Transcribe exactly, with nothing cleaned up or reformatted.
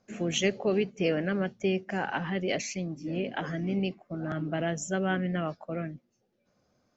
bifuje ko bitewe n'amateka ahari ashingiye ahanini ku ntambara z'abami n'abakoloni